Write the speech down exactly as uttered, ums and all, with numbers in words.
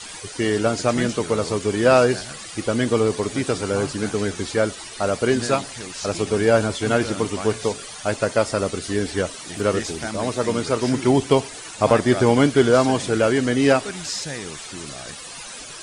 este lanzamiento con las autoridades y también con los deportistas, el agradecimiento muy especial a la prensa, a las autoridades nacionales y por supuesto a esta casa, a la Presidencia de la República. Vamos a comenzar con mucho gusto a partir de este momento y le damos la bienvenida